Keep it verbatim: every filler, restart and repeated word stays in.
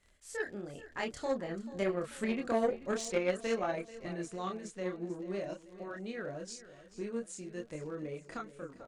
Certainly. I told them they were free to go or stay as they liked, and as long as they were with or near us, we would see that they were made comfortable.